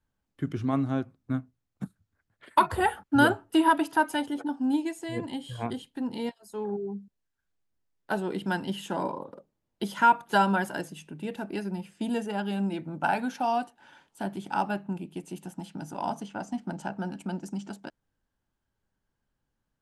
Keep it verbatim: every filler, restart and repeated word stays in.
Typisch Mann halt, ne? Okay, Ja. ne? Die habe ich tatsächlich noch nie gesehen. Ich, Ja. ich bin eher so, also ich meine, ich schaue, ich habe damals, als ich studiert habe, irrsinnig viele Serien nebenbei geschaut. Seit ich arbeiten gehe, geht sich das nicht mehr so aus. Ich weiß nicht, mein Zeitmanagement ist nicht das Beste.